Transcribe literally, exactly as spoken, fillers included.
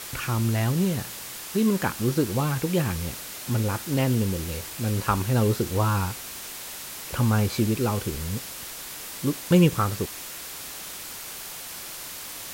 ทำแล้วเนี่ยเฮ้ยมันกลับรู้สึกว่าทุกอย่างเนี่ยมันรัดแน่นไปหมดเลยมันทำให้เรารู้สึกว่าทำไมชีวิตเราถึงไม่มีความสุข